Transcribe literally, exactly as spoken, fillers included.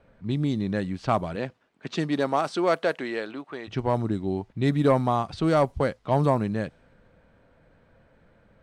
မိမိအနေနဲ့ယူဆပါတယ်ကချင်ပြည်နယ်မှာအစိုးရတပ်တွေရဲ့လူခွင့်ချိုးဖောက်မှုတွေကိုနေပြည်တော်မှာအစိုးရအဖွဲ့ခေါင်းဆောင်တွေနဲ့